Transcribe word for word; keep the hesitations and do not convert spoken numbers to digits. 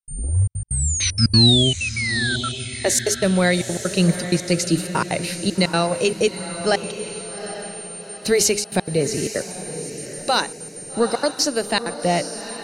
a system where you're working three sixty-five. You know, it, it like three sixty-five days a year. But regardless of the fact that